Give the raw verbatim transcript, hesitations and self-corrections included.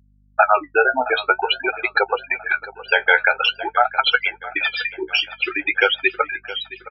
Analitzarem aquesta qüestió finca per finca, ja que cadascuna ha seguit vicissituds jurídiques diferents.